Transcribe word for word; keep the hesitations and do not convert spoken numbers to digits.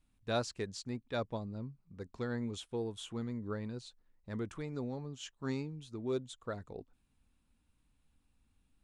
Dusk had sneaked up on them. The clearing was full of swimming grayness, and between the woman's screams the woods crackled.